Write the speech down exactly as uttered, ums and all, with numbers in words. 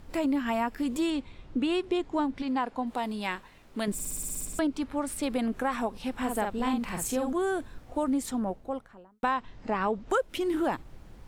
फोथायनो हायाखैदि बे भेकुवाम क्लिनार कम्पानिया मोनसे टुवेन्टिफ'र सेभेन ग्राहक हेफाजाब लाइन थासेयावबो हरनि समाव कल खालामबा रावबो फिन होआ।